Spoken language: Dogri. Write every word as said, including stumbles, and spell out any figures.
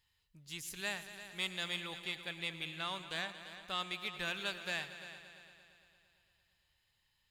जिसलै में नमें लोकें कन्नै मिलना होंदा ऐ तां मिगी डर लगदा ऐ।